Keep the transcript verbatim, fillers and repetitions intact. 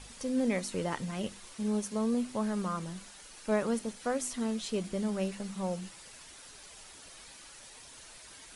in the nursery that night and was lonely for her mama, for it was the first time she had been away from home.